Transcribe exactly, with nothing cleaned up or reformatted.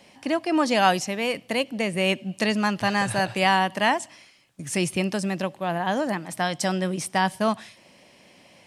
Creo que hemos llegado y se ve Trek desde tres manzanas hacia atrás, seiscientos metros cuadrados, me ha estado echando un vistazo.